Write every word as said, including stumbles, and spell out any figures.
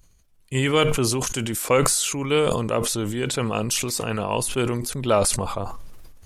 Ewert besuchte die Volksschule und absolvierte im Anschluss eine Ausbildung zum Glasmacher.